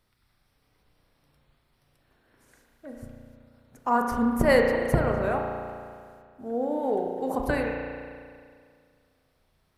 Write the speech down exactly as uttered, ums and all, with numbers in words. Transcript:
아, 전체 통틀어서요? 오, 오, 갑자기